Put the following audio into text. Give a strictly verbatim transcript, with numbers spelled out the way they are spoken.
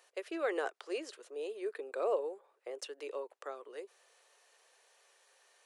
"If you are not pleased with me, you can go," answered the oak proudly.